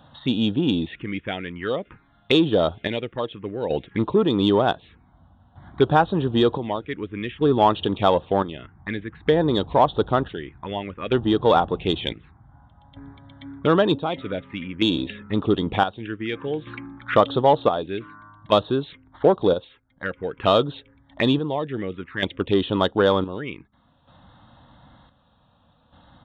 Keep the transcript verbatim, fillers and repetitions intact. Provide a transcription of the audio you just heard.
C E Vs can be found in Europe, Asia, and other parts of the world, including the U S. The passenger vehicle market was initially launched in California and is expanding across the country along with other vehicle applications. There are many types of F C E Vs, including passenger vehicles, trucks of all sizes, buses, forklifts, airport tugs, and even larger modes of transportation like rail and marine.